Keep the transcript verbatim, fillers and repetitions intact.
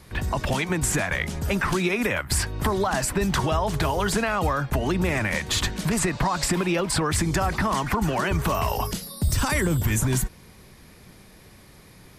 appointment setting, and creatives for less than twelve dollars an hour, fully managed. Visit proximity outsourcing dot com for more info. Tired of business